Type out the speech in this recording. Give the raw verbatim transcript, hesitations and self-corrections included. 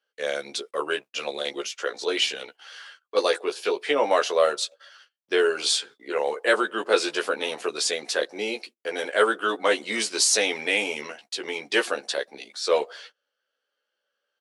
and original language translation. But like with Filipino martial arts, there's, you know, every group has a different name for the same technique, and then every group might use the same name to mean different techniques. So